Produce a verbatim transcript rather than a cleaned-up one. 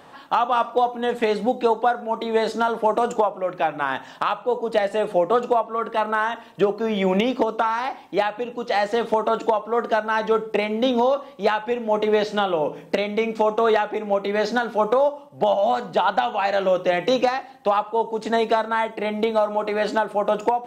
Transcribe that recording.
अब आपको अपने फेसबुक के ऊपर मोटिवेशनल फोटोज को अपलोड करना है। आपको कुछ ऐसे फोटोज को अपलोड करना है जो कि यूनिक होता है, या फिर कुछ ऐसे फोटोज को अपलोड करना है जो ट्रेंडिंग हो या फिर मोटिवेशनल हो। ट्रेंडिंग फोटो या फिर मोटिवेशनल फोटो बहुत ज्यादा वायरल होते हैं, ठीक है। तो आपको कुछ नहीं करना है, ट्रेंडिंग और मोटिवेशनल फोटोज को